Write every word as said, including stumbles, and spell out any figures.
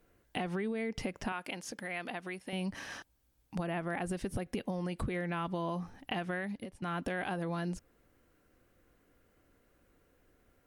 everywhere, TikTok, Instagram, everything, whatever, as if it's like the only queer novel ever. It's not. There are other ones.